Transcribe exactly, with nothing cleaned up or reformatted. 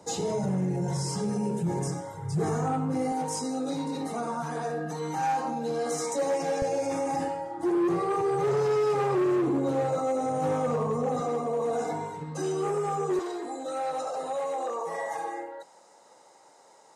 Sharing the secrets, drown mentally declined, understand. Ooh, oh, ooh, oh.